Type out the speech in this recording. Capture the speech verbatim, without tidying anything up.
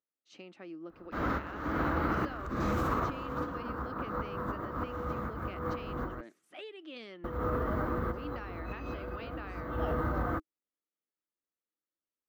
change how you look at what you have. So, change the way you look at things, and the things you look at change. Let me say it again. Wayne Dyer. Hashtag Wayne Dyer.